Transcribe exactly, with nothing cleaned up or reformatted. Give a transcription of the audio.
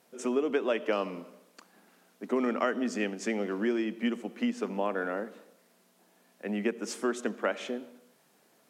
It's a little bit like, um, like going to an art museum and seeing like a really beautiful piece of modern art, and you get this first impression,